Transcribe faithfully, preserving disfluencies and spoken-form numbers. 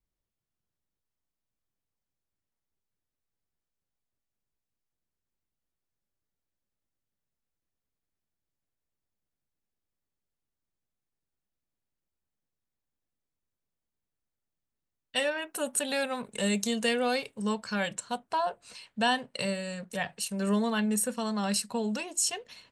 Evet, hatırlıyorum. E, Gilderoy Lockhart. Hatta ben e, ya şimdi roman annesi falan aşık olduğu için